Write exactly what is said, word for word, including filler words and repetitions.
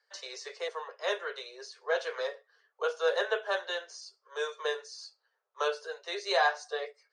who came from Androdi's regiment was the independence movement's most enthusiastic